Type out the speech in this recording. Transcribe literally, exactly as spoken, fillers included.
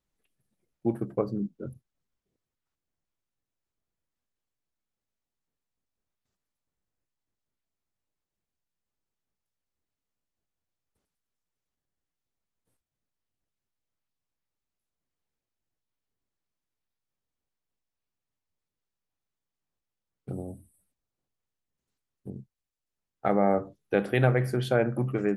Gut für Preußen. Ja. Genau. Aber der Trainerwechsel scheint gut gewesen